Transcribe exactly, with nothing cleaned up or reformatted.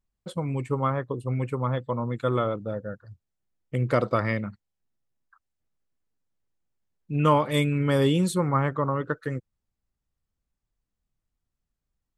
son mucho más, eco- son mucho más económicas, la verdad, que acá, en Cartagena. No, en Medellín son más económicas que en...